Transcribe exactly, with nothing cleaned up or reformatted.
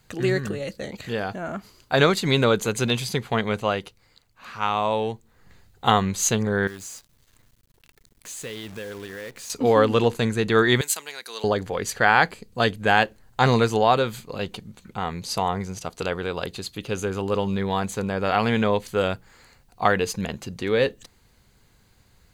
lyrically, mm-hmm. I think. Yeah. yeah. I know what you mean, though. It's That's an interesting point with, like, how um, singers say their lyrics or mm-hmm. little things they do, or even something like a little, like, voice crack. Like, that, I don't know, there's a lot of, like, um, songs and stuff that I really like just because there's a little nuance in there that I don't even know if the artist meant to do it.